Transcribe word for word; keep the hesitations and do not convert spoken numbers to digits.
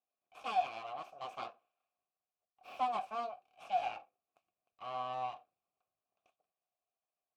şey yani nasıl desem. Sanırsın şey. Eee.